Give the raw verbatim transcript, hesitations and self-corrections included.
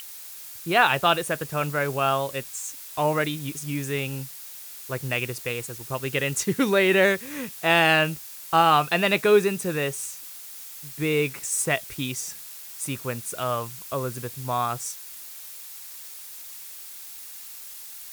Yeah, I thought it set the tone very well. It's already u- using like negative space, as we'll probably get into later, and um, and then it goes into this big set piece sequence of Elisabeth Moss